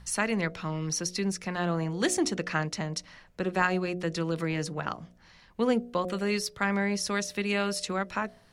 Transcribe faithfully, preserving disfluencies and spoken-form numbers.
citing their poems so students can not only listen to the content, but evaluate the delivery as well. We'll link both of these primary source videos to our podcast